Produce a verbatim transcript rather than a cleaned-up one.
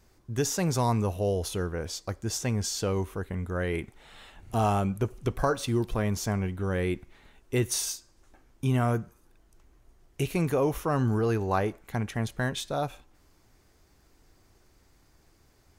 this thing's on the whole service. Like, this thing is so freaking great. Um, the the parts you were playing sounded great. It's, you know, it can go from really light kind of transparent stuff